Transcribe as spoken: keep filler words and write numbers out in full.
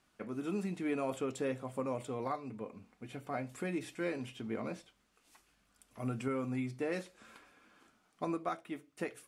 Yeah, but there doesn't seem to be an auto takeoff and auto land button, which I find pretty strange, to be honest, on a drone these days. On the back you've take